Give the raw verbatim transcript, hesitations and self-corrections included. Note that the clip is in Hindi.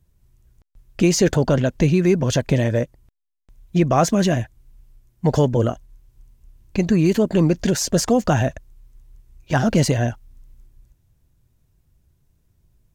केस से ठोकर लगते ही वे भौचक्के के रह गए। ये बास बाजा है, मुखौफ बोला। किंतु ये तो अपने मित्र स्पस्कोव का है, यहां कैसे आया?